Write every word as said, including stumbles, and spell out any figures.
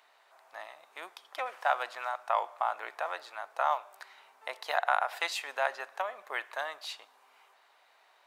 né? E o que é a oitava de Natal, padre? A oitava de Natal é que a, a festividade é tão importante